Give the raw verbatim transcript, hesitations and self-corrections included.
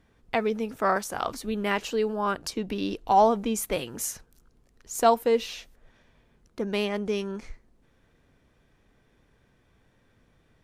everything for ourselves. We naturally want to be all of these things. Selfish, demanding,